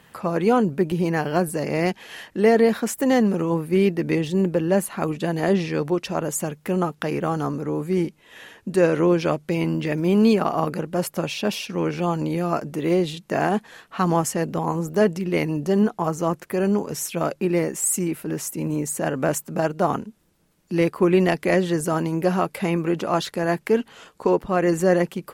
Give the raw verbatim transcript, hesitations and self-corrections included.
کاریان بگهین غزه لیر خستنین مرووی دبیجن بلس حوجان اجو بو چار سرکرنا قیران مرووی ده روژا پنجمین یا آگر بستا شش روژان یا دریج ده حماس دانزده دیلندن آزاد کرن و اسرائیل سی فلسطینی سربست بردان. لیکولینک از زانینگه ها کمبریج آشکره کر که پارزرکی